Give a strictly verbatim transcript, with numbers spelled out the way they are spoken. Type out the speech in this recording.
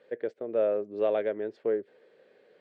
A questão da, dos alagamentos foi